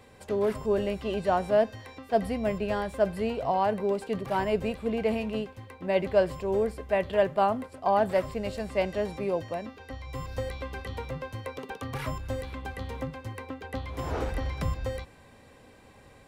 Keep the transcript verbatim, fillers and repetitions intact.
Stores खोलने की इजाज़त। सब्जी मंडियां, सब्जी और गोश्त की दुकानें भी खुली रहेंगी। मेडिकल स्टोर्स, पेट्रोल पंप्स और वैक्सीनेशन सेंटर्स भी ओपन।